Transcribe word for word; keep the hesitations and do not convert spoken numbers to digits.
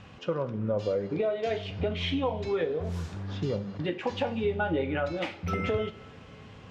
처럼 있나봐요. 그게 아니라 그냥 시연구예요. 시연. 이제 초창기에만 얘기를 하면 춘천